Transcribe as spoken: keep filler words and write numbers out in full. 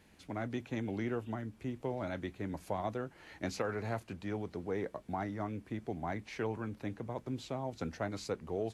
When I became a leader of my people and I became a father and started to have to deal with the way my young people, my children think about themselves and trying to set goals